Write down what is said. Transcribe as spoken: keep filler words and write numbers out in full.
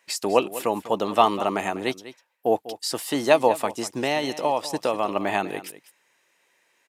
Ståhl från podden Vandra med Henrik. Och Sofia var faktiskt med i ett avsnitt av Vandra med Henrik.